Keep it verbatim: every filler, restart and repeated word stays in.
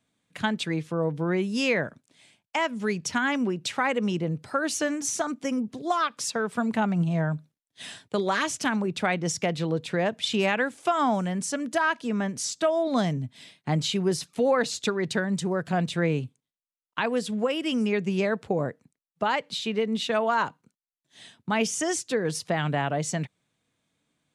country for over a year. Every time we try to meet in person, something blocks her from coming here. The last time we tried to schedule a trip, she had her phone and some documents stolen, and she was forced to return to her country. I was waiting near the airport, but she didn't show up. My sisters found out I sent